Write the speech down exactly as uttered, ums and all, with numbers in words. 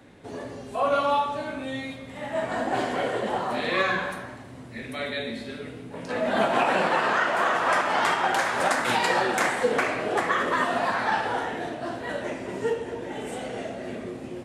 Photo opportunity. Yeah. Anybody got any scissors?